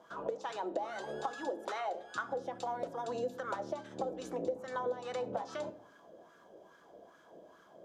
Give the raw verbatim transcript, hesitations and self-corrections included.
Bitch, I am bad. Oh, you was mad. I'm pushing Florence when we used to my shit. Those be sneak dissing, no liar, they flashing.